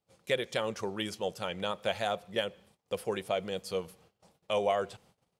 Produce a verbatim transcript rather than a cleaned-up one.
get it down to a reasonable time, not to have, again, the forty-five minutes of O R time.